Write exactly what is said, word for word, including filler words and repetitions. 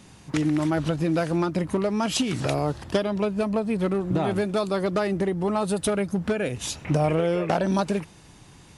Nu mai plătim dacă matriculăm mașini, dar care am plătit, am plătit. Da. Eventual, dacă dai în tribunal, să ți-o recuperezi. Dar care matric